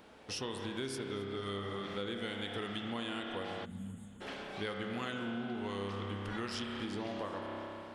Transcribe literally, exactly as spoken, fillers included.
Chose, l'idée c'est d'aller vers une économie de moyens, quoi. Vers du moins lourd, euh, du plus logique, disons, par rapport.